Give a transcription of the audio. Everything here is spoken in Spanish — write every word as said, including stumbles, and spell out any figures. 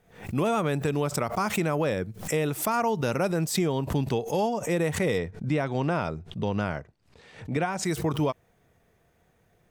Nuevamente nuestra página web, el faro de redención punto org, diagonal donar. Gracias por tu